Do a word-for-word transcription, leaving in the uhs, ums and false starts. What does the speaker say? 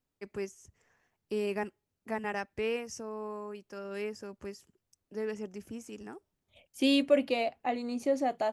que pues eh, gan- ganar a peso y todo eso, pues debe ser difícil, ¿no? Sí, porque al inicio, o sea, ta-